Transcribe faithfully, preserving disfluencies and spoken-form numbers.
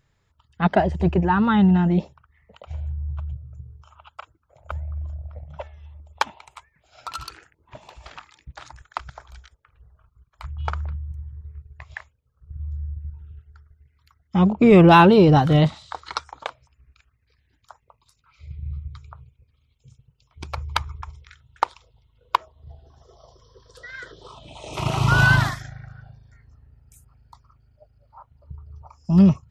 Agak sedikit lama ini nanti. Aku ki yo lali tak tes. Hmm.